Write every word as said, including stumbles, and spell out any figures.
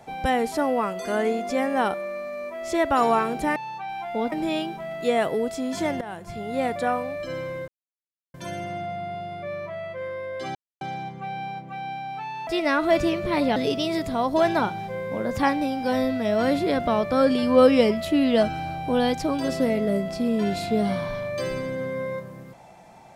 被送往隔离间了。蟹堡王餐厅也无期限的停业中。竟然会听派小子，一定是头昏了。我的餐厅跟美味蟹堡都离我远去了，我来冲个水冷静一下。